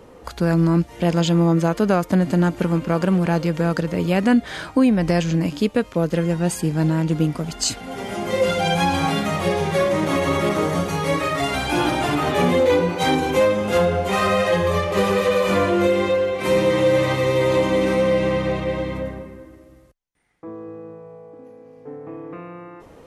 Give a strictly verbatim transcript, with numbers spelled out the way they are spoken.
Aktuelno predlažemo vam zato da ostanete na prvom programu Radio Beograda jedan. U ime dežurne ekipe pozdravlja vas Ivana Ljubinković.